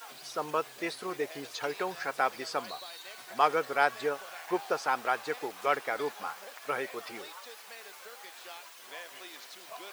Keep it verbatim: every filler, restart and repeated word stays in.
सम्बत तेस्रोदेखि छैटौं शताब्दीसम्म मगध राज्य गुप्त साम्राज्यको गढका रूपमा रहेको थियो।